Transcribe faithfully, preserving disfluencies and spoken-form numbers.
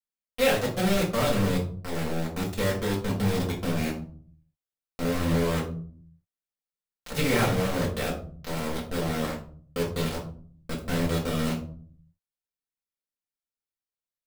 Yeah, it's been really fun. I mean, you know, these characters continue to become more and more. I think you have more and more depth uh, with the uh, with the as time goes on.